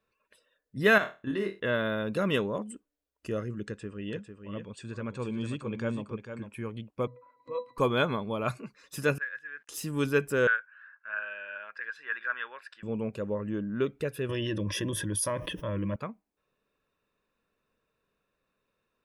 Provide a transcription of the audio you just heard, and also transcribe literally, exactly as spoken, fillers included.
Il y a les euh, Grammy Awards qui arrivent le quatre février. Voilà, bon, si vous êtes amateur de musique, on est quand même dans pop culture geek pop, quand même. Voilà. Si vous êtes euh, euh, intéressé, il y a les Grammy Awards qui vont donc avoir lieu le quatre février. Donc chez nous, c'est le cinq euh, le matin.